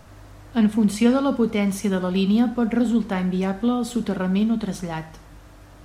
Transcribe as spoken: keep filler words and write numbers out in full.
En funció de la potència de la línia pot resultar inviable el soterrament o trasllat.